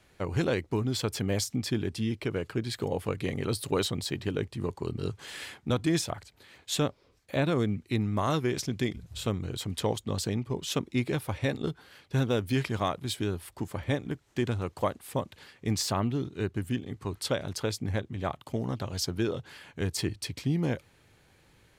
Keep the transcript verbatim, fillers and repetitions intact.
har jo heller ikke bundet sig til masten til, at de ikke kan være kritiske over for regeringen, ellers tror jeg sådan set heller ikke, de var gået med. Når det er sagt, så er der jo en, en meget væsentlig del, som, som Torsten også er inde på, som ikke er forhandlet. Det havde været virkelig rart, hvis vi havde kunne forhandle det, der hedder Grøn Fond, en samlet øh, bevilling på treoghalvtreds komma fem milliarder kroner, der er reserveret øh, til, til klima